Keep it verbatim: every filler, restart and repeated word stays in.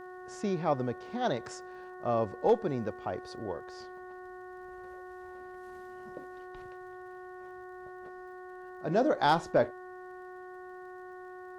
see how the mechanics of opening the pipes works. Another aspect